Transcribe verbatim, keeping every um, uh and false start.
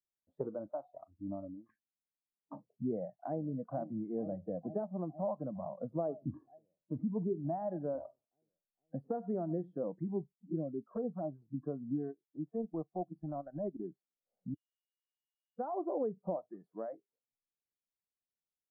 It should have been a touchdown. You know what I mean? Yeah, I ain't mean to clap in your ear like that, but that's what I'm talking about. It's like, when people get mad at us, especially on this show, people, you know, they criticize us because we're, we think we're focusing on the negatives. So I was always taught this, right?